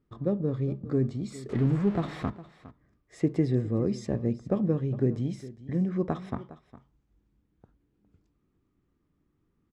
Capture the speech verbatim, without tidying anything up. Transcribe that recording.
Burberry Goddess, le nouveau parfum. C'était The Voice avec Burberry Goddess, le nouveau parfum.